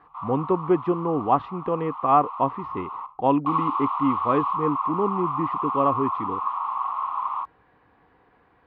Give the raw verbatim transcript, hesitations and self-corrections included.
মন্তব্যের জন্য ওয়াশিংটনে তার অফিসে কলগুলি একটি ভয়েসমেল পুনর্নির্দেশিত করা হয়েছিল।